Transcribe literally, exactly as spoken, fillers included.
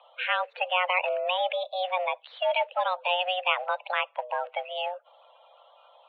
house together, and maybe even the cutest little baby that looked like the both of you?